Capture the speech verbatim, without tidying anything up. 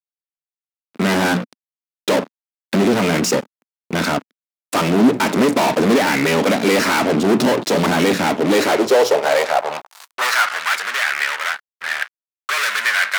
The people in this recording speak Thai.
นะฮะจบอันนี้คือทำงานเสร็จนะครับฝั่งนู้นอาจจะไม่ตอบอาจจะไม่ได้อ่านเมลก็ได้เลขาผมสมมติส่งมาหาเลขาผมเลขาพี่โจ้ส่งหาเลขาผมเลขาผมอาจจะไม่ได้อ่านเมลก็ได้นะฮะก็เลยไม่ได้นัดกัน